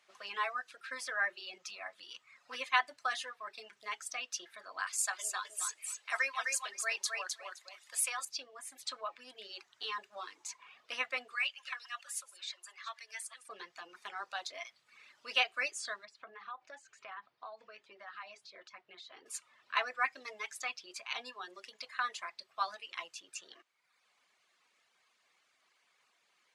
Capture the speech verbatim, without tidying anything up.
and I work for Cruiser R V in D R V. We have had the pleasure of working with Next I T for the last seven, seven months. months. Everyone, Everyone has been great, been great to work with. with. The sales team listens to what we need and want. They have been great in coming up with solutions and helping us implement them within our budget. We get great service from the help desk staff all the way through the highest tier technicians. I would recommend Next I T to anyone looking to contract a quality I T team.